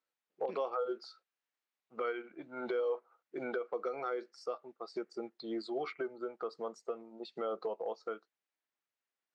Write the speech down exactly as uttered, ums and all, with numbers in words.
Oder halt, weil in der, in der Vergangenheit Sachen passiert sind, die so schlimm sind, dass man es dann nicht mehr dort aushält.